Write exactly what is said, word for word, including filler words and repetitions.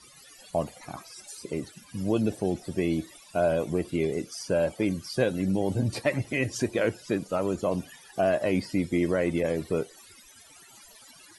podcasts. It's wonderful to be uh, with you. It's uh, been certainly more than ten years ago since I was on uh, A C B Radio, but